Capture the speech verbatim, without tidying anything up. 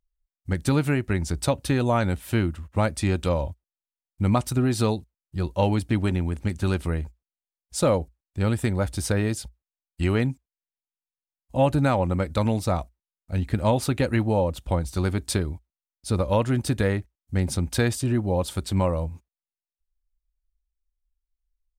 McDelivery brings a top-tier line of food right to your door. No matter the result, you'll always be winning with McDelivery. So, the only thing left to say is, you in? Order now on the McDonald's app, and you can also get rewards points delivered too, so that ordering today means some tasty rewards for tomorrow.